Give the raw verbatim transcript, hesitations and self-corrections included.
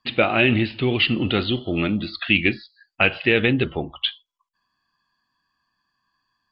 bei allen historischen Untersuchungen des Krieges als der Wendepunkt.